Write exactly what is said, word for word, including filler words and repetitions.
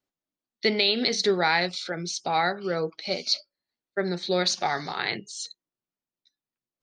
The name is derived from Spar Row Pit from the fluorspar mines.